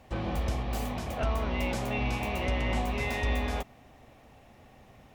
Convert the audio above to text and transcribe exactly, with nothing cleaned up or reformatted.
Only me and you.